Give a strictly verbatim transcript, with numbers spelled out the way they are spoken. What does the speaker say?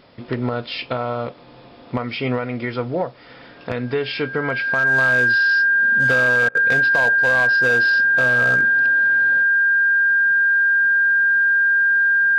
pretty much uh, my machine running Gears of War. And this should pretty much finalize the install process um,